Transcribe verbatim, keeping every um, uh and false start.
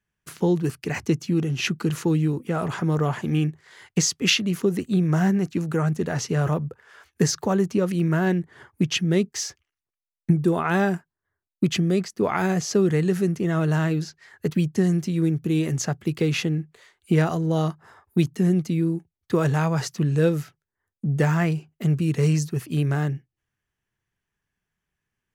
filled with gratitude and shukr for you, Ya Arhamar Rahimeen, especially for the Iman that you've granted us, Ya Rabb. This quality of Iman which makes dua, which makes dua so relevant in our lives that we turn to you in prayer and supplication. Ya Allah, we turn to you to allow us to live, die and be raised with Iman.